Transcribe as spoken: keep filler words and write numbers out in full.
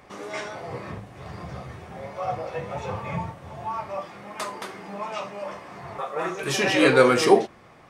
This is the end of the show.